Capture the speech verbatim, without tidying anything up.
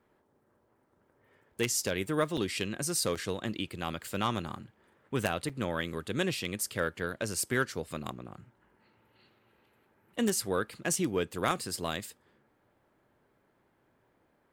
They study the revolution as a social and economic phenomenon, without ignoring or diminishing its character as a spiritual phenomenon. In this work, as he would throughout his life,